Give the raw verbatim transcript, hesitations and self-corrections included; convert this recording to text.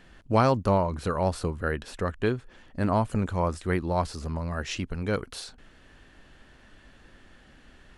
Wild dogs are also very destructive and often cause great losses among our sheep and goats.